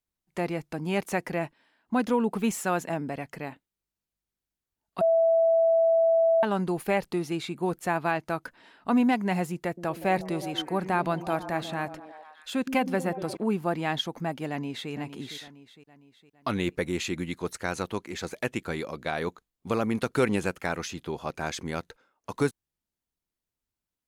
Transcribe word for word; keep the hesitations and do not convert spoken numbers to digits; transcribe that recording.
terjedt a nyércekre, majd róluk vissza az emberekre. A állandó fertőzési góccá váltak, ami megnehezítette a fertőzés kordában tartását, sőt kedvezett az új variánsok megjelenésének is. A népegészségügyi kockázatok és az etikai aggályok, valamint a környezetkárosító hatás miatt a köz